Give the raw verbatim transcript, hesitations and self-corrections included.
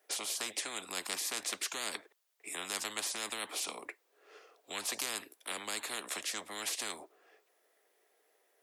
So stay tuned, and like I said, subscribe. You'll never miss another episode. Once again, I'm Mike Hurt for Trooper Stew.